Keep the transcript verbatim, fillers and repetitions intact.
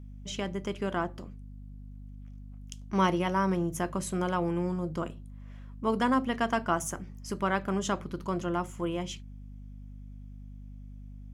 și a deteriorat-o. Maria l-a amenințat că sună la unu unu doi. Bogdan a plecat acasă, supărat că nu și-a putut controla furia și